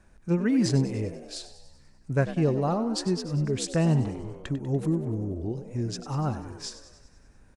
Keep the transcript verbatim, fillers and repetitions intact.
The reason is that he allows his understanding to overrule his eyes.